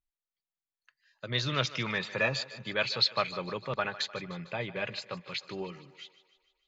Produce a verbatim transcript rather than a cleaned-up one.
A més d'un estiu més fresc, diverses parts d'Europa van experimentar hiverns tempestuosos.